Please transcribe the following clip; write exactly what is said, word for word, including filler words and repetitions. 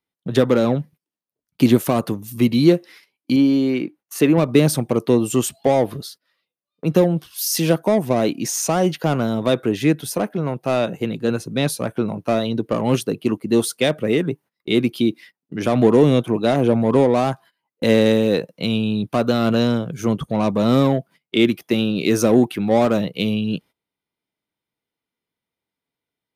de Abraão, que de fato viria e seria uma bênção para todos os povos. Então, se Jacó vai e sai de Canaã, vai para o Egito, será que ele não está renegando essa bênção? Será que ele não está indo para longe daquilo que Deus quer para ele? Ele que já morou em outro lugar, já morou lá é, em Padã Arã junto com Labão, ele que tem Esaú que mora em